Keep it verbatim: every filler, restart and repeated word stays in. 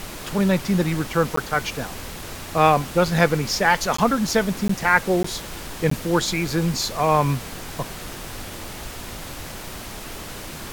twenty nineteen that he returned for a touchdown. Um, doesn't have any sacks. one hundred seventeen tackles in four seasons. Um,